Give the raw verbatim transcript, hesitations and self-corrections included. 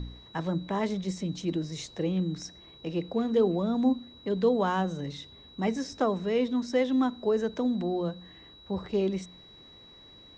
A vantagem de sentir os extremos é que quando eu amo, eu dou asas, mas isso talvez não seja uma coisa tão boa, porque eles